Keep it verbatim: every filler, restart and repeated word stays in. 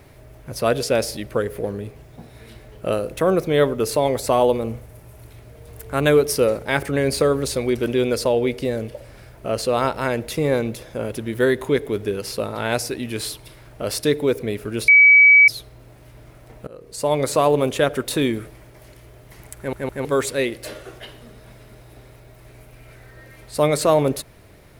And so I just ask that you pray for me. Uh, turn with me over to Song of Solomon. I know it's an afternoon service, and we've been doing this all weekend, uh, so I, I intend uh, to be very quick with this. Uh, I ask that you just uh, stick with me for just a minute. Uh, Song of Solomon, chapter two, and, and verse eight. Song of Solomon two.